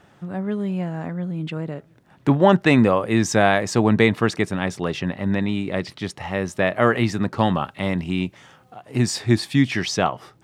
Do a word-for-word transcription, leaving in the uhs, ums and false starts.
I really, uh, I really enjoyed it. The one thing though is, uh, so when Bane first gets in isolation, and then he uh, just has that, or he's in the coma, and he, uh, his his future self